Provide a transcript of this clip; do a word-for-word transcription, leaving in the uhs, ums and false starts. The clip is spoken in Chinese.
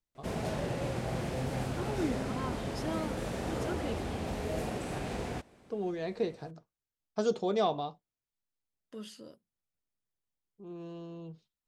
动物园啊，好像好像可以看到。动物园可以看到。它是鸵鸟吗？不是。嗯，